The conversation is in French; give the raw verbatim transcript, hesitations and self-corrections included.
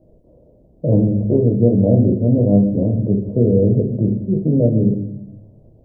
On y trouve également des Amérindiens, des Créoles, des Surinamais.